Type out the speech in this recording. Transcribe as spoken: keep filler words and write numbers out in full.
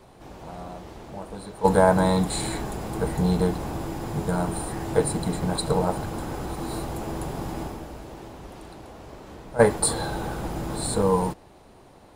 Uh, more physical damage if needed. You can have Execution as the left. Right, so